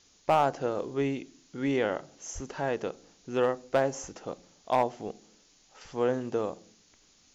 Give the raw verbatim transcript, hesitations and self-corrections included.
but we were still the best of friends.